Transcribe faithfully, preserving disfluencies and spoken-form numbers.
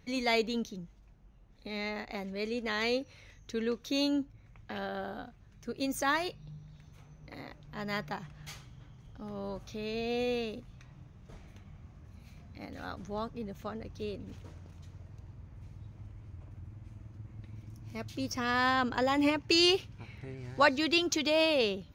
really lighting king. Yeah, and very nice to looking uh, to inside. Uh, another. Okay. And uh, walk in the front again. Happy time. Alan happy? Happy, yes. What you doing today?